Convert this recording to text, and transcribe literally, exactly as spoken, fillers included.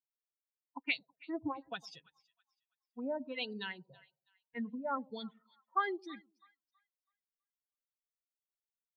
Okay, here's my question. We are getting nine points, and we are one hundred